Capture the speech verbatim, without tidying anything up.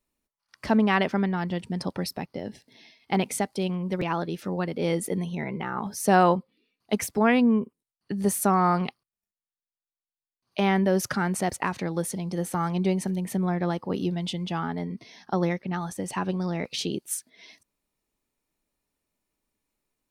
coming at it from a non-judgmental perspective and accepting the reality for what it is in the here and now. So exploring the song and those concepts after listening to the song and doing something similar to like what you mentioned, John, and a lyric analysis, having the lyric sheets.